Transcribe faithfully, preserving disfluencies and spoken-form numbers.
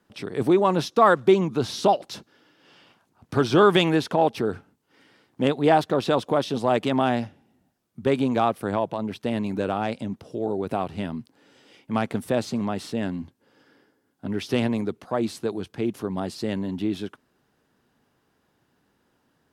If we want to start being the salt, preserving this culture, may we ask ourselves questions like, am I begging God for help, understanding that I am poor without Him? Am I confessing my sin, understanding the price that was paid for my sin in Jesus